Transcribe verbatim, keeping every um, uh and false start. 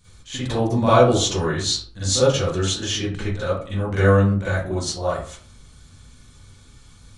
She told them Bible stories and such others as she had picked up in her barren backwoods life.